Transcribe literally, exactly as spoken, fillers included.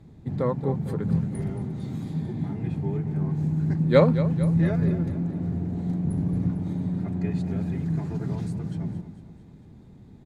Tag geopfert. Ja, manchmal vor im Jahr. Ja? Ja, ja. ja, ja. Ich habe gestern auch drei, ich habe den ganzen Tag geschafft.